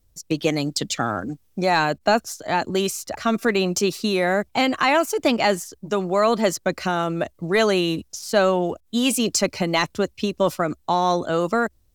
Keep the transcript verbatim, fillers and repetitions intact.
beginning to turn. Yeah, that's at least comforting to hear. And I also think as the world has become really so easy to connect with people from all over,